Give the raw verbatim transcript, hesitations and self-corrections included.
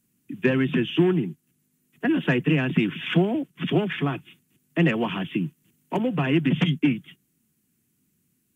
there is a zoning. And as I three, I say four, four flats. And I was saying, I'm going to buy A B C eight.